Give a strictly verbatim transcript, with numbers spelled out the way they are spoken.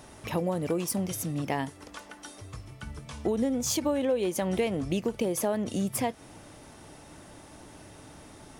병원으로 이송됐습니다. 오는 십오일로 예정된 미국 대선 이 차